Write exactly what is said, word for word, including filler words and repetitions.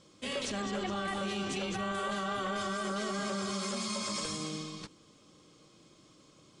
चंद्रमाती